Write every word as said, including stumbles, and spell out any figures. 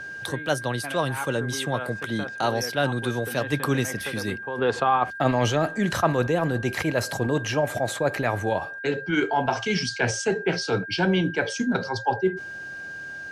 Notre place dans l'histoire une fois la mission accomplie. Avant cela, nous devons faire décoller cette fusée. Un engin ultramoderne décrit l'astronaute Jean-François Clairvoy. Elle peut embarquer jusqu'à sept personnes. Jamais une capsule n'a transporté